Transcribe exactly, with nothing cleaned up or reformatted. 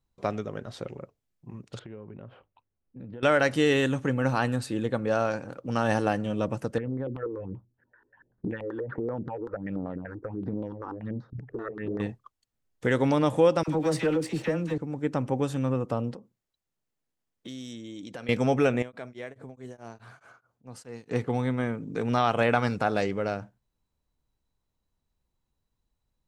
Importante también hacerlo. Mm, No sé qué opinas. Yo la verdad que los primeros años sí le cambiaba una vez al año la pasta térmica, pero lo- le, le jugué un poco también ahora, en estos últimos años. Eh, pero como no juego tampoco hacía lo exigente, es como que tampoco se nota tanto. Y, y también como planeo cambiar, es como que ya, no sé, es como que me, de una barrera mental ahí para...